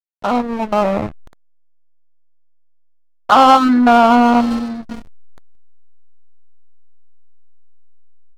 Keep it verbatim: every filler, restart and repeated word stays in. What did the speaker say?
ああ、ああ、